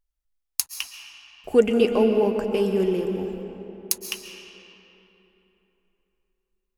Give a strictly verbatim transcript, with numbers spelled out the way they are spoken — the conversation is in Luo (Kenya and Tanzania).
Kudni owuok ei olemo